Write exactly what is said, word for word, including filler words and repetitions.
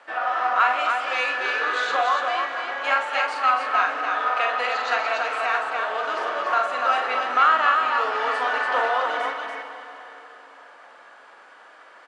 a respeito do jovem e a sexualidade. Quero desde já agradecer a todos. Está sendo um evento maravilhoso, onde todos